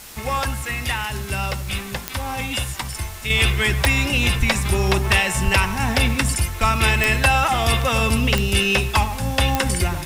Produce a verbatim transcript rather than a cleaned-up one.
Once and I love you twice. Everything it is both as nice. Come and love me, alright.